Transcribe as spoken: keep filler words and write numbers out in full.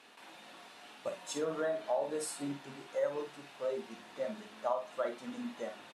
But children always seem to be able to play with them without frightening them.